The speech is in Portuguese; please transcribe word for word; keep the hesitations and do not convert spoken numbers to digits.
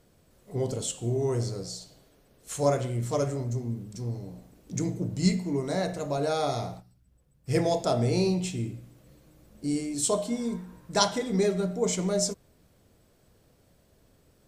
com outras coisas, fora de, fora de, um, de, um, de, um, de um cubículo, né? Trabalhar remotamente. E, só que dá aquele medo, né? Poxa, mas